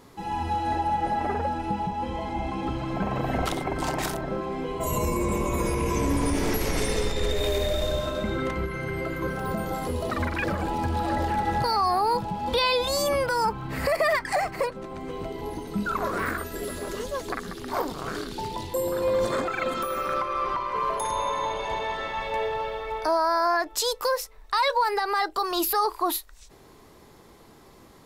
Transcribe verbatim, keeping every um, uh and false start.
Chicos, algo anda mal con mis ojos.